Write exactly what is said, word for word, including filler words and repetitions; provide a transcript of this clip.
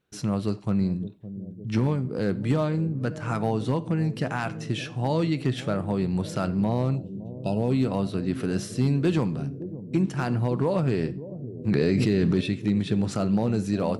آزاد کنین، بیاین و تقاضا کنین که ارتش‌های کشورهای مسلمان برای آزادی فلسطین بجنبند. این تنها راهه که به شکلی میشه مسلمان زیر آتش